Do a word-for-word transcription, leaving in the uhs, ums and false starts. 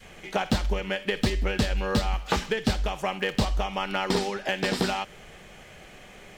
Attack we make the people them rock. The jacker from the packer man a roll and the block.